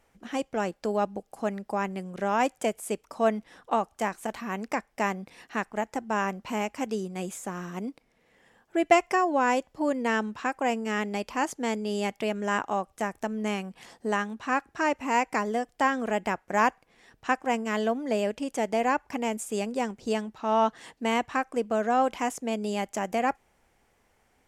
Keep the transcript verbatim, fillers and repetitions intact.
ให้ปล่อยตัวบุคคลกว่าหนึ่งร้อยเจ็ดสิบคนออกจากสถานกักกันหากรัฐบาลแพ้คดีในศาลรีเบคก้าไวท์ผู้นำพรรคแรงงานในทัสมาเนียเตรียมลาออกจากตำแหน่งหลังพรรคพ่ายแพ้การเลือกตั้งระดับรัฐพรรคแรงงานล้มเหลวที่จะได้รับคะแนนเสียงอย่างเพียงพอแม้พรรคลิเบอรัลทัสมาเนียจะได้รับ